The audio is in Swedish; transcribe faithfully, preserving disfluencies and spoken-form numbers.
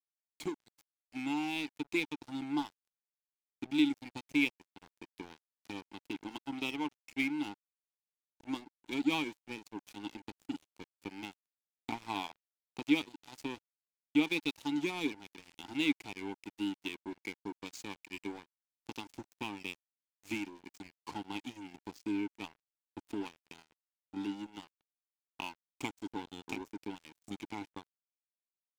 tufft. Nej, för det är för att han är man. Det blir liksom patetiskt för automatik. Om, om det hade varit kvinna, man, jag, jag har ju väldigt svårt att känna empati för, för män. Aha. För att jag, alltså, jag vet att han gör ju de här grejerna. Han är ju karaoke-D J på olika klubbar, söker idol. För att han fortfarande vill liksom komma in på Stureplan och få en lina. Ja, tack för podden. Tack för Tony. Mycket tack.